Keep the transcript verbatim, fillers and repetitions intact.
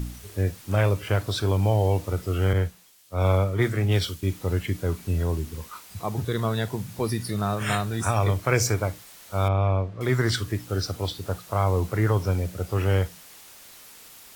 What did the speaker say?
je najlepšie, ako si len mohol, pretože uh, lídri nie sú tí, ktorí čítajú knihy o lídroch. Alebo ktorí majú nejakú pozíciu na, na liste. Áno, presne tak. Uh, lídri sú tí, ktorí sa proste tak správajú prirodzene, pretože